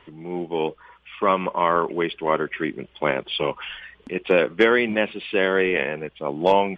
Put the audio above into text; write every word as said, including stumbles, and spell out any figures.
removal from our wastewater treatment plant. So it's a very necessary and it's a long